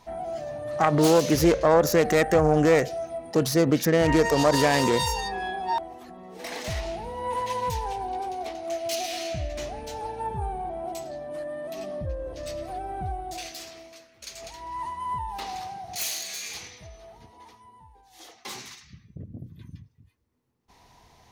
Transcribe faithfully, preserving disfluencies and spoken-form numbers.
अब वो किसी और से कहते होंगे तुझसे बिछड़ेंगे तो मर जाएंगे।